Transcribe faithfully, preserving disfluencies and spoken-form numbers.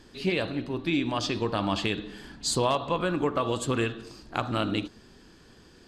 খেয়ে আপনি প্রতি মাসে গোটা মাসের সওয়াব পাবেন, গোটা বছরের আপনার নেকি।